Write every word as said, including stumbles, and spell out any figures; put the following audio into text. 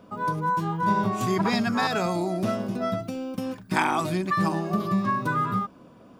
Sheep in the meadow, cows in the corn.